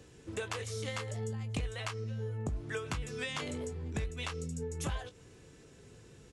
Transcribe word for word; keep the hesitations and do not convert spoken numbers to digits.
The good shit, like it, like blow me away, make me try to